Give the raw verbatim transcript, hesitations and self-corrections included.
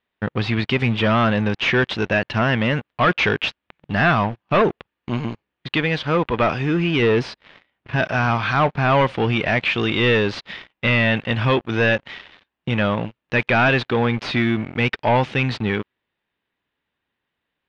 was he was giving John and the church at that time and our church now hope. Mm-hmm. He's giving us hope about who he is, how how powerful he actually is, and and hope that, you know, that God is going to make all things new.